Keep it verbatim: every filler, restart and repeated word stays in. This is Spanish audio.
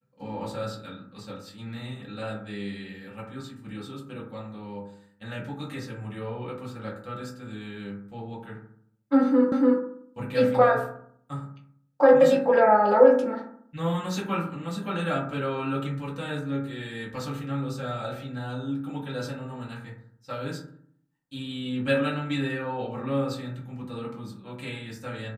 O, o sea, s- al, o sea, al cine, la de Rápidos y Furiosos, pero cuando, en la época que se murió, eh, pues el actor este de Paul Walker, Ujú, ujú. porque al ¿Y final, f- cuál, ah, cuál no sé, película? La última. no, no sé cuál, no sé cuál era, pero lo que importa es lo que pasó al final, o sea, al final como que le hacen un homenaje, ¿sabes? Y verlo en un video o verlo así en tu computadora, pues, ok, está bien.